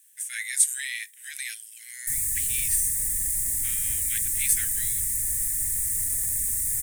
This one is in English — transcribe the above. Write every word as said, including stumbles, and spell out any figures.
if like it's re- really a long piece, um, like the piece I wrote